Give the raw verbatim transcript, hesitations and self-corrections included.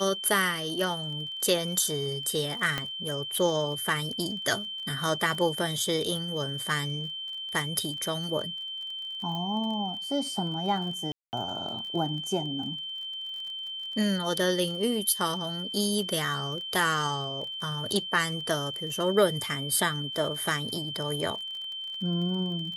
在用兼职接案，有做翻译的，然后大部分是英文翻繁体中文。哦，是什么样子的文件呢？嗯，我的领域从医疗到呃一般的，比如说论坛上的翻译都有。嗯，